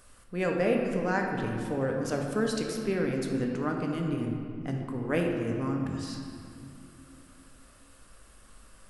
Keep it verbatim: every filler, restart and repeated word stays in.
We obeyed with alacrity, for it was our first experience with a drunken Indian, and greatly alarmed us.